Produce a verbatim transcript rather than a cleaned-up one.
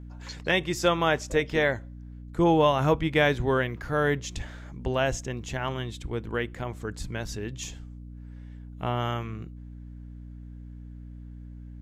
Thank you so much. Take care. Cool. Well, I hope you guys were encouraged, blessed, and challenged with Ray Comfort's message. Um...